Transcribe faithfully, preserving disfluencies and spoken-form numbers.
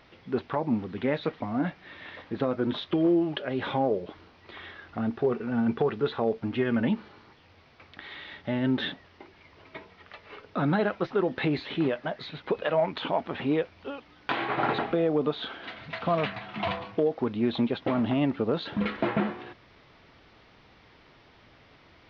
this problem with the gasifier is I've installed a hole. I imported, uh, imported this hole from Germany, and I made up this little piece here. Let's just put that on top of here. Just bear with us. It's kind of awkward using just one hand for this.